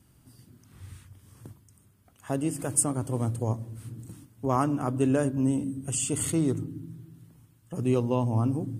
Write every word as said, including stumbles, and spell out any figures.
Hadith quatre cent quatre-vingt-trois. وعن عبد الله بن الشخير رضي الله عنه